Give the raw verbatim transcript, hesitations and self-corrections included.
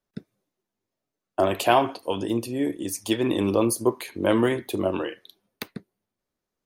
An account of the interview is given in Lund's book "Memory to Memory".